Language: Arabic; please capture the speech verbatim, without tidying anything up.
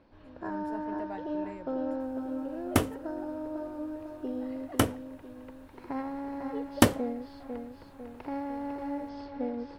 هنسافر تبع الكلية برضه.